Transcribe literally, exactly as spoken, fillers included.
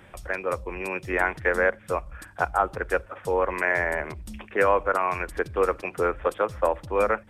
aprendo la community anche verso uh, altre piattaforme che operano nel settore appunto del social software,